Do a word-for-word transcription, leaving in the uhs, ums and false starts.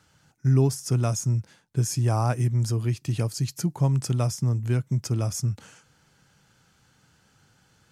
loszulassen, das Jahr eben so richtig auf sich zukommen zu lassen und wirken zu lassen.